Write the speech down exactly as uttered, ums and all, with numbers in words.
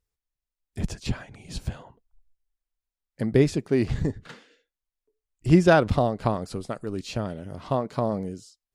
It's a Chinese film. And basically, he's out of Hong Kong, so it's not really China. Hong Kong is